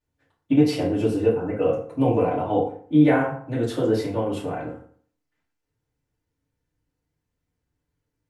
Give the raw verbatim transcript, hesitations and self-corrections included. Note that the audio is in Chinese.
一个钳子就直接把那个弄过来，然后一压，那个车子形状就出来了。